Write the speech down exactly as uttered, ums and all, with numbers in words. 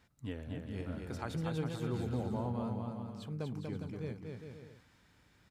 예, 예, 예, 예. 그 사십 년 전 기술로 보면 어마어마한 첨단 무기였는데